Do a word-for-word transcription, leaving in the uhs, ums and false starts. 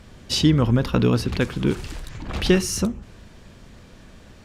Ici, me remettre à deux réceptacles de pièces.